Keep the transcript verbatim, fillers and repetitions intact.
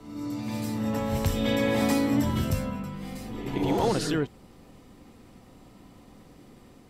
If you own a serious